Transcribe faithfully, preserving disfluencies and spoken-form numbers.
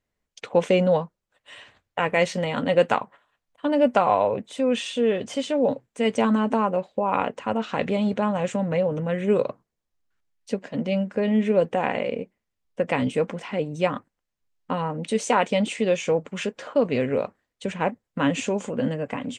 陀菲诺，大概是那样那个岛。它那个岛就是，其实我在加拿大的话，它的海边一般来说没有那么热，就肯定跟热带的感觉不太一样。啊、就夏天去的时候不是特别热，就是还蛮舒服的那个感觉。